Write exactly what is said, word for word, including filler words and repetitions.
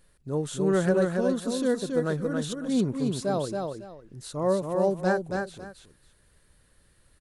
No sooner had I closed the circuit than I heard a scream from Sally, in sorrow fall backwards.